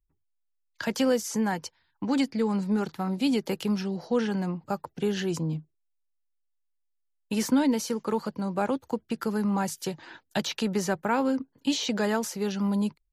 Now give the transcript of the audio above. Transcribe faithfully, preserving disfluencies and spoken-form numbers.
Хотелось знать, будет ли он в мертвом виде таким же ухоженным, как при жизни. Ясной носил крохотную бородку пиковой масти, очки без оправы и щеголял свежим маникюром.